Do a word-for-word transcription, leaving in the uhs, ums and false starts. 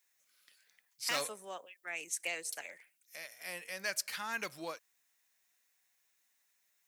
So, half of what we raise goes there. And and that's kind of what